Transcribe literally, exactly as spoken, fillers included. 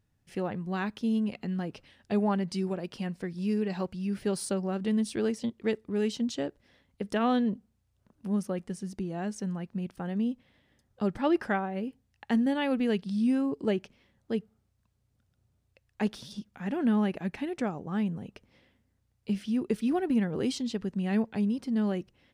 feel I'm lacking, and like I want to do what I can for you to help you feel so loved in this relation re- relationship. If Dallin was like, this is B S, and like made fun of me, I would probably cry, and then I would be like, you like like I keep, I don't know, like I kind of draw a line, like if you if you want to be in a relationship with me, I I need to know like